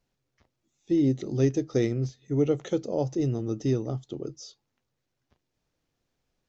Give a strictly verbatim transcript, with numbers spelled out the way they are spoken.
Feed later claims he would have cut Art in on the deal afterwards.